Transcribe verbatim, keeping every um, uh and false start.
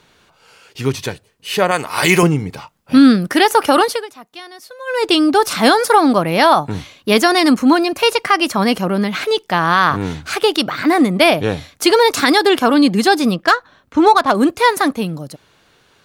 이거 진짜 희한한 아이러니입니다. 음, 그래서 결혼식을 작게 하는 스몰 웨딩도 자연스러운 거래요. 음. 예전에는 부모님 퇴직하기 전에 결혼을 하니까 음. 하객이 많았는데 예. 지금은 자녀들 결혼이 늦어지니까 부모가 다 은퇴한 상태인 거죠.